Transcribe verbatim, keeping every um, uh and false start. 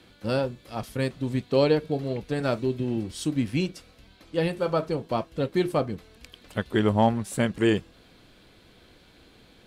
né, à frente do Vitória como treinador do sub vinte. E a gente vai bater um papo. Tranquilo, Fabinho? Tranquilo, Romulo. Sempre